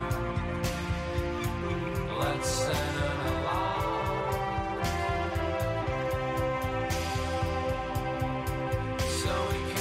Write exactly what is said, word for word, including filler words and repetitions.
Let's set an alarm so we can